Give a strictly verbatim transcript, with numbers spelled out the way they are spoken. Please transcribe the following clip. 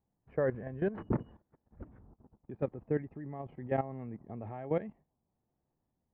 charge engine. Gets up to thirty-three miles per gallon on the on the highway.